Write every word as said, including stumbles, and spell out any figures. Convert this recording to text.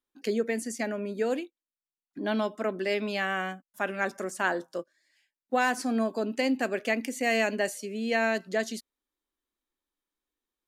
che io penso siano migliori, non ho problemi a fare un altro salto. Qua sono contenta perché anche se andassi via già ci